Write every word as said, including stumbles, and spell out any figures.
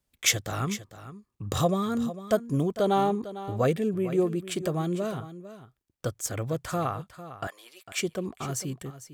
क्षताम्, भवान् तत् नूतनां वैरल् वीडियो वीक्षितवान् वा? तत् सर्वथा अनिरीक्षितम् आसीत्।